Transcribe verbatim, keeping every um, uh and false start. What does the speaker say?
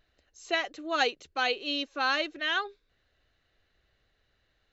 Set white by e five now.